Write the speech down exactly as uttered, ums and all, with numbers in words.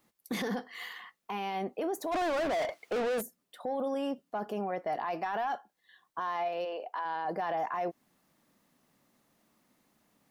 And it was totally worth it. It was totally fucking worth it. I got up. I uh, got a... I